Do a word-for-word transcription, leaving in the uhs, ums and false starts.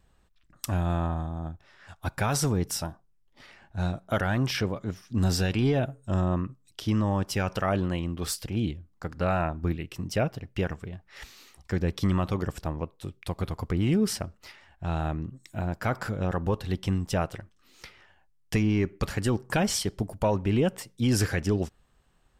А, оказывается, раньше на заре кинотеатральной индустрии, когда были кинотеатры первые, когда кинематограф там вот только-только появился, как работали кинотеатры. Ты подходил к кассе, покупал билет и заходил в